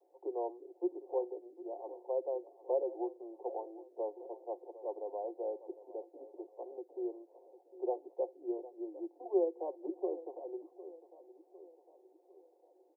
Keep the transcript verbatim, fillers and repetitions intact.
genommen, ich würde mich freuen, wenn ihr am Freitag bei der großen Come-On-Börsen-Podcast-Aufgabe dabei seid. Es gibt wieder viele, viele spannende Themen. Ich bedanke mich, dass ihr mir hier zugehört habt. Wünsche euch noch eine